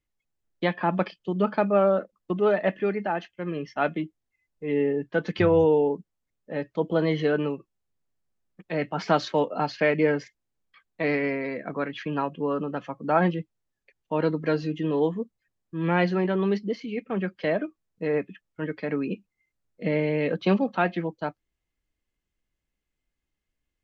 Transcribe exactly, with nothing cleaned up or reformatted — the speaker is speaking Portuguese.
e acaba que tudo acaba, tudo é prioridade para mim, sabe? É, tanto que Uhum. eu estou planejando é, passar as, fo- as férias é, agora de final do ano da faculdade, fora do Brasil de novo, mas eu ainda não me decidi para onde eu quero, é, para onde eu quero ir. É, eu tinha vontade de voltar